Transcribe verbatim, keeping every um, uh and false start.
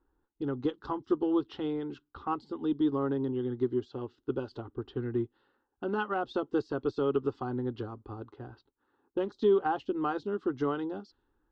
you know, get comfortable with change, constantly be learning, and you're going to give yourself the best opportunity. And that wraps up this episode of the Finding a Job podcast. Thanks to Ashton Meisner for joining us.